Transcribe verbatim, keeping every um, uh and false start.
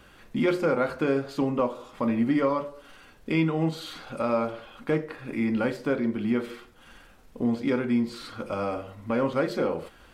Die eerste regte Sondag van die nuwe jaar en ons uh, kyk en luister en beleef ons erediens uh, by ons huise af.